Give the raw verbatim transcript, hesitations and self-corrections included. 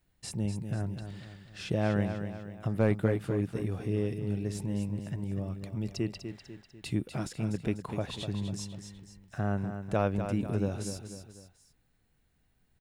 listening and sharing. I'm very grateful that you're here and you're listening and you are committed to asking the big questions and diving deep with us.